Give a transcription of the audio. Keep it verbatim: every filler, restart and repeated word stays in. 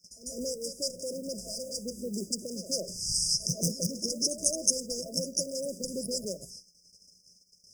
અને વિશેષ કરીને ભારત જેટલું ડિફિકલ્ટ છે અને પછી ઠંડુ કેવો થઈ જાય, અમેરિકાનો એવો ઠંડુ થઈ જાય.